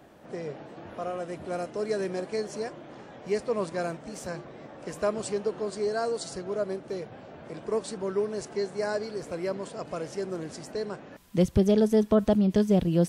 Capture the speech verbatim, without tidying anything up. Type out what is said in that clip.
Para la declaratoria de emergencia, y esto nos garantiza que estamos siendo considerados y seguramente el próximo lunes, que es día hábil, estaríamos apareciendo en el sistema. Después de los desbordamientos de ríos